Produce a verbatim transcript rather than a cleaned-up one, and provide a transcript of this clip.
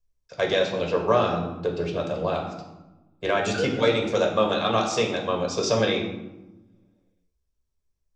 I guess when there's a run, that there's nothing left. You know, I just keep waiting for that moment. I'm not seeing that moment. So somebody